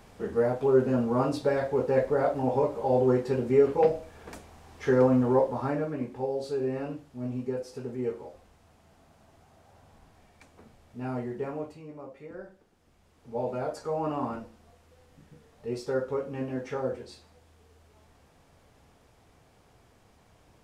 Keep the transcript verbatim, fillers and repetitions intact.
The grappler then runs back with that grapnel hook all the way to the vehicle, trailing the rope behind him, and he pulls it in when he gets to the vehicle. Now your demo team up here, while that's going on, they start putting in their charges.